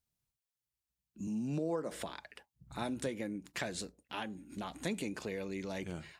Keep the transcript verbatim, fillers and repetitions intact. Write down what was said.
mortified. I'm thinking, because I'm not thinking clearly, like, yeah.